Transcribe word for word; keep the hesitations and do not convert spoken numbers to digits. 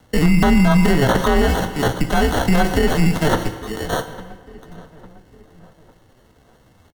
En nom de l'escola les principals nostres infraestructures.